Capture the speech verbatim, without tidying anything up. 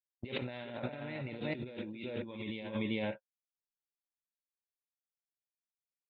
Dia pernah apa namanya, nilainya juga dua miliar.